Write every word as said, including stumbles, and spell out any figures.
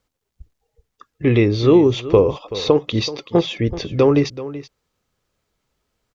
Les zoospores s'enquistent ensuite dans les